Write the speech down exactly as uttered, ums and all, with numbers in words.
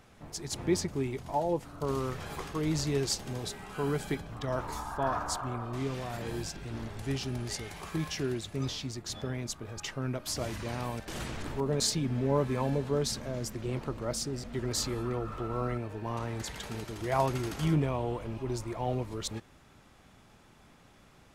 It's, it's basically all of her craziest, most horrific, dark thoughts being realized in visions of creatures, things she's experienced but has turned upside down. We're going to see more of the Almaverse as the game progresses. You're going to see a real blurring of lines between the reality that you know and what is the Almaverse.